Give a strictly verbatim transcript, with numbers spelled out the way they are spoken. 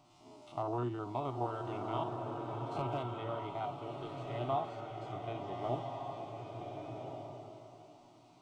are where your motherboard are going to mount. Sometimes they already have built-in standoffs, sometimes they don't.